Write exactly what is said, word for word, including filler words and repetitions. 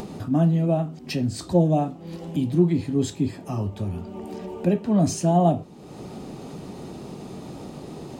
Kmanjeva, Čenskova i drugih ruskih autora. Prepuna sala